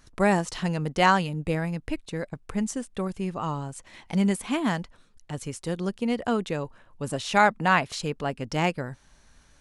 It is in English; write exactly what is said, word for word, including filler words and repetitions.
breast hung a medallion bearing a picture of Princess Dorothy of Oz, and in his hand, as he stood looking at Ojo, was a sharp knife shaped like a dagger.